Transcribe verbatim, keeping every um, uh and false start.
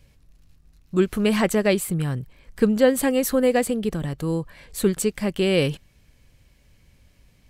물품에 하자가 있으면 금전상의 손해가 생기더라도 솔직하게